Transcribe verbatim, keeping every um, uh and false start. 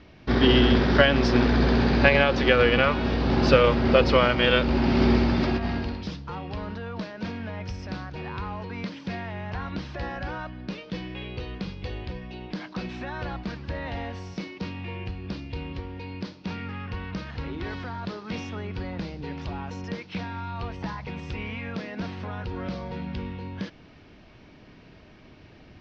be friends and hanging out together, you know? So that's why I made it.